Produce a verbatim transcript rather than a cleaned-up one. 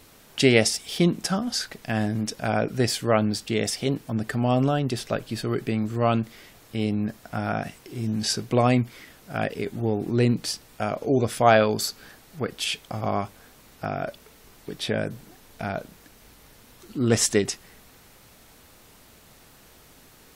J S hint task, and uh, this runs J S hint on the command line, just like you saw it being run in uh, in Sublime. Uh, it will lint uh, all the files which are uh, which are uh, listed